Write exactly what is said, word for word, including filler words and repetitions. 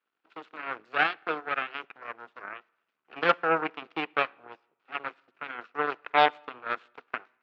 This is now exactly what our income levels are, and therefore we can keep up with how much the printer is really costing us to print.